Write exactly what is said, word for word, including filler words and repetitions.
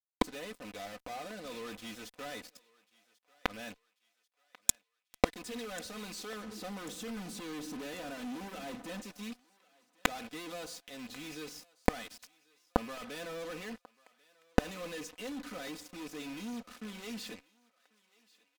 Today from God our Father and the Lord Jesus Christ. Amen. We're continuing our summer sermon series today on our new identity God gave us in Jesus Christ. Remember our banner over here? If anyone is in Christ, he is a new creation.